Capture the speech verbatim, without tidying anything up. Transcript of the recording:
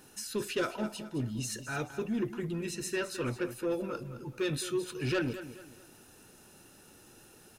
Sophia Antipolis a produit le plugin nécessaire sur la plateforme open source Jali.